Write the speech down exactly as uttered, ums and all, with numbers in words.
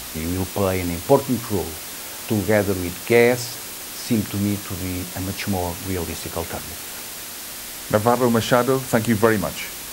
It will play an important role together with gas. Seem to me to be a much more realistic alternative. Navarro Machado, thank you very much.